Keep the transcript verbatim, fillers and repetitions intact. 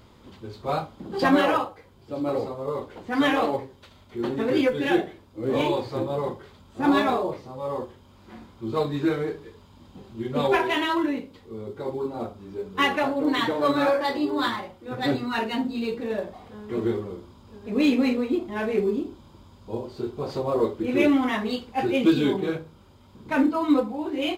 Quoi? Saint-Maroc. Saint-Maroc. Saint-Maroc. Ça veut dire que... Oui, oh, Saint-Maroc. Saint-Maroc. Saint-Maroc. Nous en disait du nord. Pas Canaulut. Cabournat, disait. Ah, Cabournat, comme le radis noir. Le radis noir quand il est creux. Oui, oui, oui. Ah oui, oui. Oh, c'est pas Saint-Maroc. Il est mon ami. Attention. Quand on me pose,